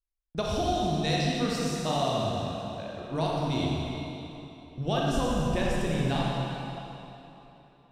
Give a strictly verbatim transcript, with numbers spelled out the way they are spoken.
The whole Neji versus uh, Rock Lee, one's own destiny not